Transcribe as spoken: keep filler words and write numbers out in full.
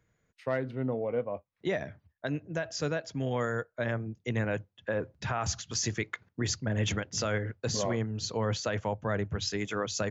tradesman or whatever. Yeah. And that so that's more um, in a, a task-specific risk management, so a right. SWIMS or a safe operating procedure or a safe